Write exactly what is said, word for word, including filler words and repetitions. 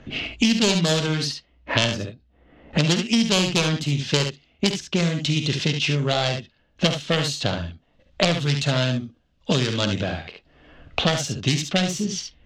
eBay Motors has it. And with eBay Guaranteed Fit, it's guaranteed to fit your ride the first time, every time, or your money back. Plus, at these prices,